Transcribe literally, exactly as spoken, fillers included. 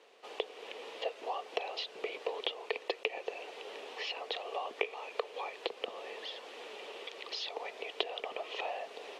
that one thousand people talking together sounds a lot like white noise. So when you turn on a fan,